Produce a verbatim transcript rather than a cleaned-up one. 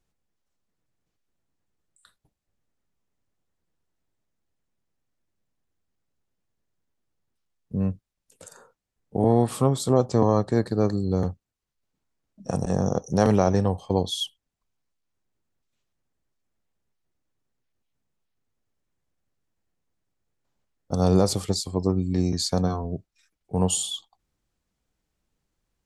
مم. وفي نفس الوقت هو كده كده ال- يعني نعمل اللي علينا وخلاص. أنا للأسف لسه فاضل لي سنة و- ونص.